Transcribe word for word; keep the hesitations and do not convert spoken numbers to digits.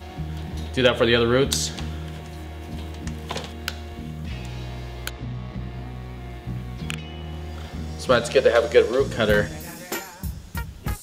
Do that for the other roots. That's why it's good to have a good root cutter.